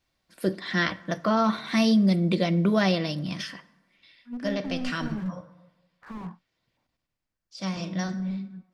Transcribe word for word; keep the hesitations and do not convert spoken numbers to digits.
ฝึกหัดแล้วก็ให้เงินเดือนด้วยอะไรเงี้ยค่ะอืก็เลยไปมทำค่ะค่ะใช่แล้ว